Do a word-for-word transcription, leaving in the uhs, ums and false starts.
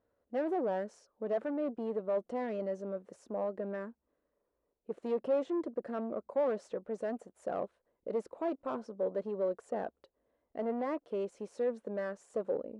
Nevertheless, whatever may be the Voltairianism of the small gamin, if the occasion to become a chorister presents itself, it is quite possible that he will accept, and in that case he serves the Mass civilly.